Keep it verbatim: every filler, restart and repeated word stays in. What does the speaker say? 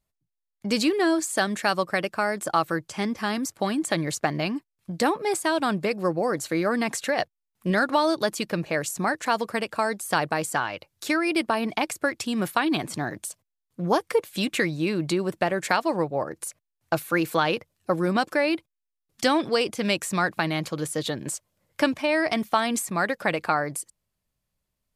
Did you know some travel credit cards offer ten times points on your spending? Don't miss out on big rewards for your next trip. NerdWallet lets you compare smart travel credit cards side by side, curated by an expert team of finance nerds. What could future you do with better travel rewards? A free flight? A room upgrade? Don't wait to make smart financial decisions. Compare and find smarter credit cards.